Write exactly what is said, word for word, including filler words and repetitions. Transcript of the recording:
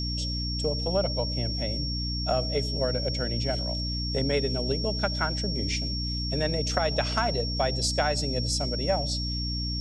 to a political campaign of a Florida attorney general. They made an illegal contribution, and then they tried to hide it by disguising it as somebody else.